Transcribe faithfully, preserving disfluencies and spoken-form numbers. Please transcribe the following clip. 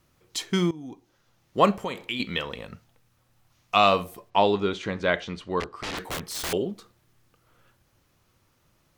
two, one point eight million of all of those transactions were Create a Coin sold.